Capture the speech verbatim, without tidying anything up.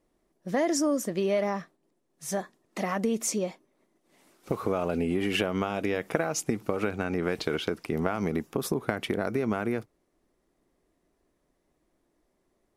versus viera z tradície. Pochválený Ježiš a Mária, krásny požehnaný večer všetkým vám, milí poslucháči Rádia Mária.